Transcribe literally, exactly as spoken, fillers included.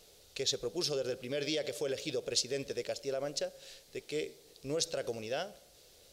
que se propuso desde el primer día que fue elegido presidente de Castilla-La Mancha, de que nuestra comunidad